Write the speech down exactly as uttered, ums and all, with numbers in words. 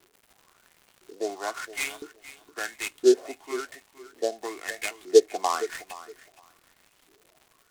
they refuse, then they persecute, then they end up victimized.